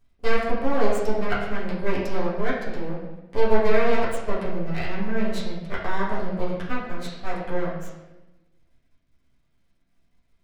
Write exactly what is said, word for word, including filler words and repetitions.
Now if the boys did not find a great deal of work to do, they were very outspoken in their admiration for all that had been accomplished by the girls.